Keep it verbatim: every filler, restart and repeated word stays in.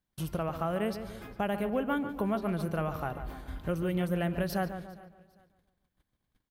sus trabajadores para que vuelvan con más ganas de trabajar. Los dueños de la empresa